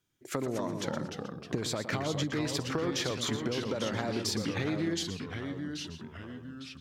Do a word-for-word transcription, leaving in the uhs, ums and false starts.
for the long term. Their psychology-based approach helps you build better habits and behaviors